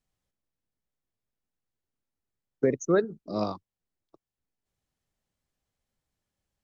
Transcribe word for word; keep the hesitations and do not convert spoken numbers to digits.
فيرتشوال اه.